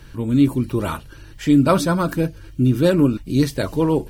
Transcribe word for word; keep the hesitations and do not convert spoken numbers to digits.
României cultural. Și îmi dau seama că nivelul este acolo